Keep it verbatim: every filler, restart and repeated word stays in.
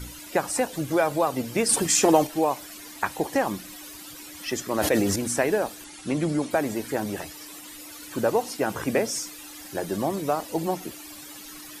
Car certes, vous pouvez avoir des destructions d'emplois à court terme, chez ce que l'on appelle les insiders, mais n'oublions pas les effets indirects. Tout d'abord, si un prix baisse, la demande va augmenter.